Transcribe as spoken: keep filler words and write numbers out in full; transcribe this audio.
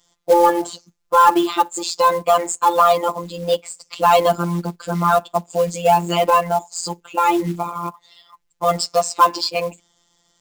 Und Barbie hat sich dann ganz alleine um die nächstkleineren gekümmert, obwohl sie ja selber noch so klein war. Und das fand ich irgendwie